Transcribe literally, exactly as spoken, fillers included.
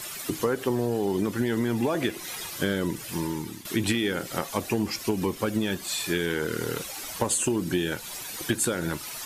Поэтому, например, в Минблаге э, идея о том, чтобы поднять э, пособие специально